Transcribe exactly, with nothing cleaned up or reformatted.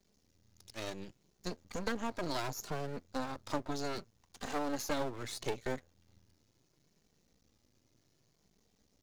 And did, did that happen last time uh, Punk was in Hell in a Cell versus Taker?